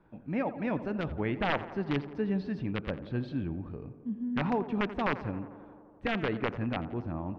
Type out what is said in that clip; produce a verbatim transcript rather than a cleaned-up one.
没有没有真的回到这件这件事情的本身是如何，嗯、然后就会造成这样的一个成长过程中，